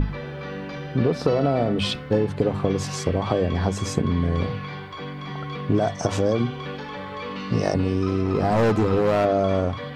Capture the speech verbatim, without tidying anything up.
بص، هو انا مش شايف كده خالص الصراحة، يعني حاسس ان لا، فاهم؟ يعني عادي، هو